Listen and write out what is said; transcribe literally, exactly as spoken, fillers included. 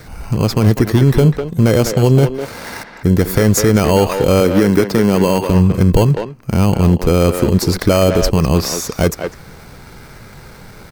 was man hätte kriegen können in der ersten Runde. Wegen der Fanszene auch äh, hier in Göttingen, aber auch in, in Bonn. Ja, und äh, für uns ist klar, dass man aus als